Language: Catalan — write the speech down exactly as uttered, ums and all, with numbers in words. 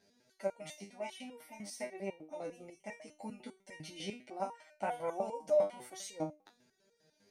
que constitueixin ofensa greu a la dignitat i conducta exigible per raó de la professió.